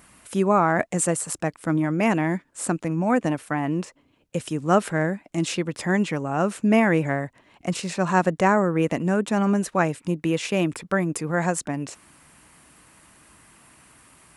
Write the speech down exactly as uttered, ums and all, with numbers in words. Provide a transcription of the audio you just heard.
If you are, as I suspect from your manner, something more than a friend, if you love her, and she returns your love, marry her, and she shall have a dowry that no gentleman's wife need be ashamed to bring to her husband.